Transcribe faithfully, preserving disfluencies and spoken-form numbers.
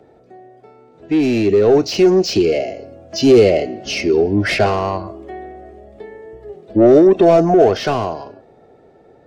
碧流清浅见琼沙，无端陌上